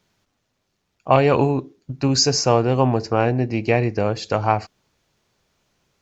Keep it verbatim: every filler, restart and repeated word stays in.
آیا او دوست صادق و مطمئن دیگری داشت تا حرف بزند؟